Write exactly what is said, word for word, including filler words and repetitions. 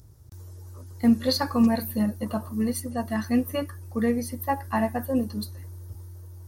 Enpresa komertzial eta publizitate agentziek gure bizitzak arakatzen dituzte.